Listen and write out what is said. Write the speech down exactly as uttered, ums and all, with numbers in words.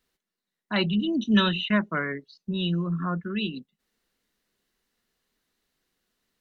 I didn't know shepherds knew how to read.